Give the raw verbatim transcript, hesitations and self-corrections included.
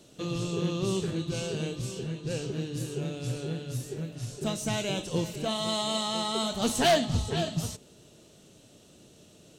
تا سرت افتاد حسین